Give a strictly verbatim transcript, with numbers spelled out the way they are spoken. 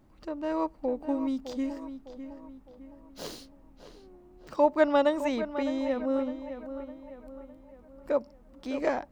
จำได้ว่าโผกูมีกิ๊กคบกันมาตั้งสี่ปีอะมึงกับกิ๊กอะ